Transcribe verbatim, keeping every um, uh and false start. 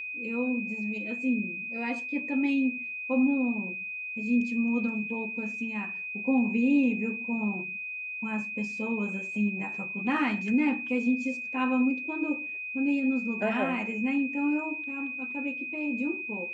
Eu, desvi- assim, eu acho que também, como a gente muda um pouco, assim, a, o convívio com, com as pessoas, assim, da faculdade, né? Porque a gente escutava muito quando, quando ia nos Aham. lugares, né? Então, eu acabo- acabei que perdi um pouco.